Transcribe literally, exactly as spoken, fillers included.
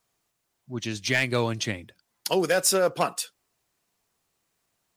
which is Django Unchained. Oh, that's a punt.